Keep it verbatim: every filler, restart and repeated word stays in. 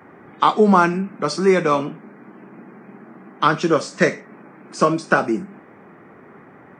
a woman just lay down and she just take some stabbing.